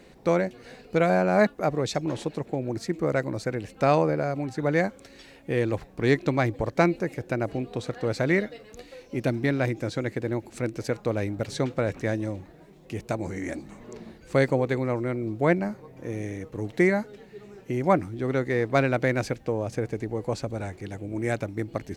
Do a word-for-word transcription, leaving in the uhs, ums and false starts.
pero a la vez aprovechamos nosotros como municipio para conocer el estado de la municipalidad, eh, los proyectos más importantes que están a punto, ¿cierto?, de salir, y también las intenciones que tenemos frente, ¿cierto?, a la inversión para este año que estamos viviendo. Fue, como tengo, una reunión buena, eh, productiva, y bueno, yo creo que vale la pena, ¿cierto?, hacer este tipo de cosas para que la comunidad también participe.